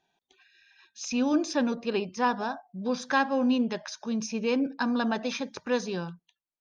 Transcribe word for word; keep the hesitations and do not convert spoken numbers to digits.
Si un se n'utilitzava, buscava un índex coincident amb la mateixa expressió.